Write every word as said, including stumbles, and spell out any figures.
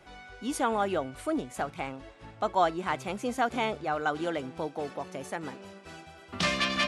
以上內容歡迎收聽，不過以下請先收聽由劉耀玲報告國際新聞。